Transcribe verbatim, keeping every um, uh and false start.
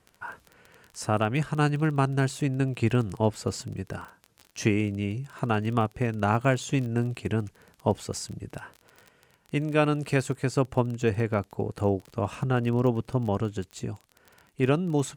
사람이 하나님을 만날 수 있는 길은 없었습니다. 죄인이 하나님 앞에 나아갈 수 있는 길은 없었습니다. 인간은 계속해서 범죄해갔고 더욱더 하나님으로부터 멀어졌지요. 이런 모습